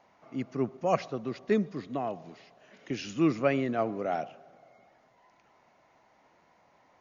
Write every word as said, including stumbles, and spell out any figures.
e proposta dos tempos novos que Jesus vem inaugurar.